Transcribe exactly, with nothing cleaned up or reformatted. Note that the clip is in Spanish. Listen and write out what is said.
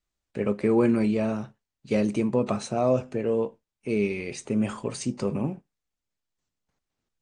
Pero qué bueno, ya, ya el tiempo ha pasado, espero eh, esté mejorcito, ¿no?